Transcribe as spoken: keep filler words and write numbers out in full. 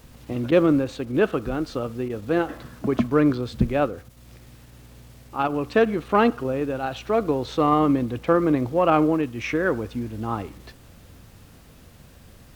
and given the significance of the event which brings us together. I will tell you frankly that I struggled some in determining what I wanted to share with you tonight.